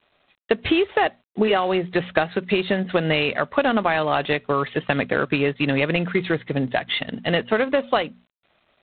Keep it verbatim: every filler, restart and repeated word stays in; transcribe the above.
The piece that we always discuss with patients when they are put on a biologic or systemic therapy is, you know, you have an increased risk of infection. And it's sort of this like